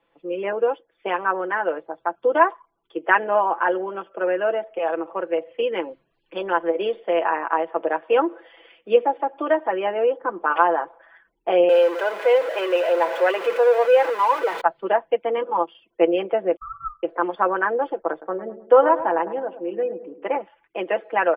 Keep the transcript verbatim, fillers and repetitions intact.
mil euros, se han abonado esas facturas, quitando algunos proveedores que a lo mejor deciden en no adherirse a, a esa operación, y esas facturas a día de hoy están pagadas. Eh, entonces, el, el actual equipo de gobierno, las facturas que tenemos pendientes de que estamos abonando se corresponden todas al año dos mil veintitrés. Entonces, claro,